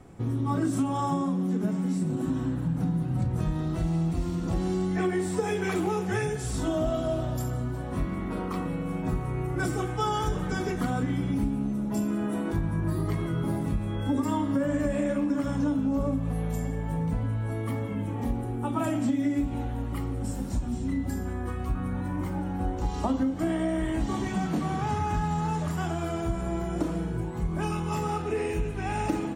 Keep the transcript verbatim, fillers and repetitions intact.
All is wrong to that every statement will be so. Nessa falta de carinho, por não ter um grande amor, aprendi a ser sozinho. Ao que o vento me levou.